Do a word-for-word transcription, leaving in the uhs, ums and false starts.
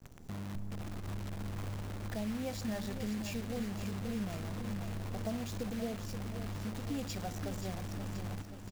Конечно же, ты ничего не придумала, потому что, блядь, ну тут нечего сказать.